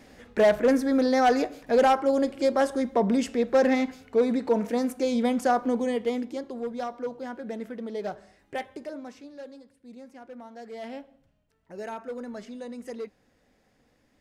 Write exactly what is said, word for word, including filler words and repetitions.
Preference भी मिलने वाली है। अगर आप लोगों ने के पास कोई पब्लिश पेपर हैं, कोई भी कॉन्फ्रेंस के इवेंट्स आप लोगों ने अटेंड किए तो वो भी आप लोगों को यहाँ पे बेनिफिट मिलेगा। प्रैक्टिकल मशीन लर्निंग एक्सपीरियंस यहाँ पे मांगा गया है। अगर आप लोगों ने मशीन लर्निंग से